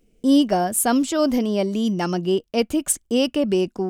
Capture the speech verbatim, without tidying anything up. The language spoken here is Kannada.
ಈಗ ಸಂಶೋಧನೆಯಲ್ಲಿ ನಮಗೆ ಎಥಿಕ್ಸ್ ಏಕೆ ಬೇಕು?